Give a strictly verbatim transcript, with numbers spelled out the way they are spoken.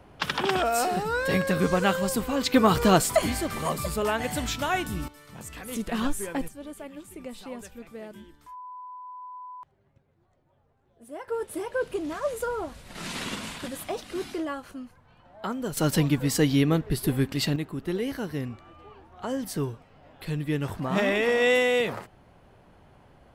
Denk darüber nach, was du falsch gemacht hast. Wieso brauchst du so lange zum Schneiden? Was kann ich Sieht aus, als würde es ein lustiger Skiausflug werden. Sehr gut, sehr gut, genau so. Du bist echt gut gelaufen. Anders als ein gewisser jemand bist du wirklich eine gute Lehrerin. Also, können wir noch mal... Hey!